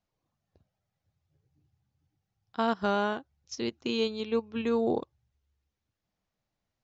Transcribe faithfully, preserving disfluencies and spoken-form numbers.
Ага, цветы я не люблю.